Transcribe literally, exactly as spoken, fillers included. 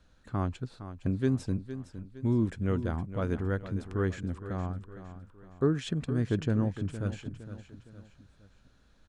conscious, and Vincent, moved no doubt by the direct inspiration of God, urged him to make a general confession.